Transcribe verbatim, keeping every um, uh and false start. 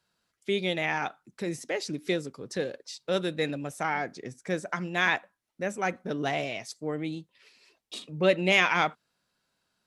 figuring out, because especially physical touch, other than the massages, because I'm not, that's like the last for me. But now I